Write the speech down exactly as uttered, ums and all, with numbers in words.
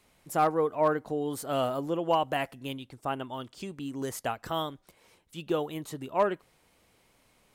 So I wrote articles uh, a little while back. Again, you can find them on Q B list dot com. If you go into the article,